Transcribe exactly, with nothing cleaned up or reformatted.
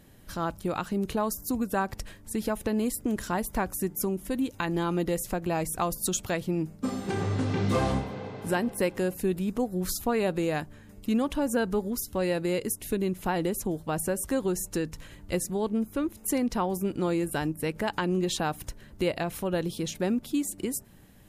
Rat Joachim Klaus zugesagt, sich auf der nächsten Kreistagssitzung für die Annahme des Vergleichs auszusprechen. Sandsäcke für die Berufsfeuerwehr. Die Nothäuser Berufsfeuerwehr ist für den Fall des Hochwassers gerüstet. Es wurden fünfzehntausend neue Sandsäcke angeschafft. Der erforderliche Schwemmkies ist